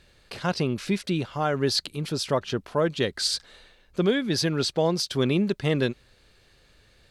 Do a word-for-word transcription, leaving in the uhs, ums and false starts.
cutting fifty high-risk infrastructure projects. The move is in response to an independent